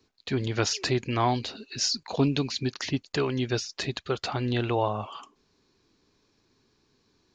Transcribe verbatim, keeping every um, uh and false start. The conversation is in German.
Die Universität Nantes ist Gründungsmitglied der Universität Bretagne Loire.